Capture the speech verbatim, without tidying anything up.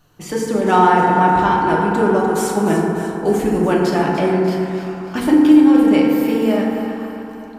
My sister and I and my partner, we do a lot of swimming all through the winter, and I think getting over that fear